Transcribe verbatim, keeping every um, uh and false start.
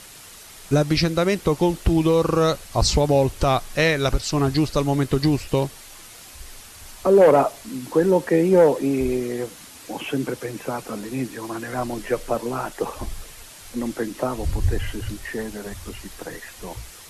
l'avvicendamento con Tudor a sua volta è la persona giusta al momento giusto? Allora, quello che io eh, ho sempre pensato all'inizio, ma ne avevamo già parlato, non pensavo potesse succedere così presto.